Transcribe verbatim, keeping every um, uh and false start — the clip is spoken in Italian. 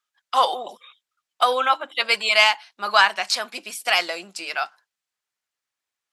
O u o uno potrebbe dire: "Ma guarda c'è un pipistrello in giro".